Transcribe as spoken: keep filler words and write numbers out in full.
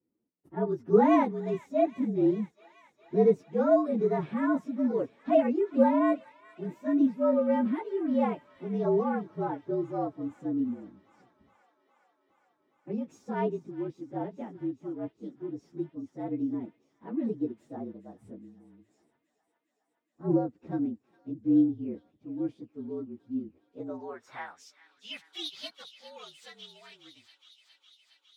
I was glad when they said to me, let us go into the house of the Lord. Hey, are you glad when Sundays roll around? How do you react when the alarm clock goes off on Sunday mornings? Are you excited to worship God? I've gotten to the point where I can't go to sleep on Saturday night. I really get excited about Sunday mornings. I love coming and being here to worship the Lord with you in the Lord's house. Do your feet hit the floor on Sunday morning with you?